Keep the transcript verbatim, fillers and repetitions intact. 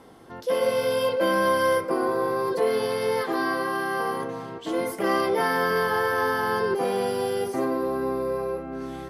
Qu'il me conduira jusqu'à la maison.